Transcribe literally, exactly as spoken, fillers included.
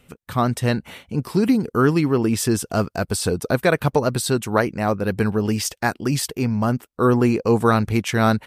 content, including early releases of episodes. I've got a couple episodes right now that have been released at least a month early over on Patreon.